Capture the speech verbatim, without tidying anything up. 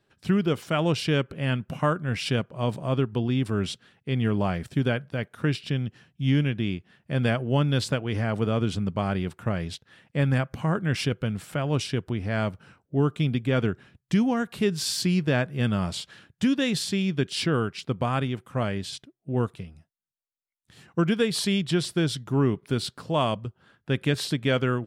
through the fellowship and partnership of other believers in your life, through that, that Christian unity and that oneness that we have with others in the body of Christ, and that partnership and fellowship we have working together. Do our kids see that in us? Do they see the church, the body of Christ, working? Or do they see just this group, this club that gets together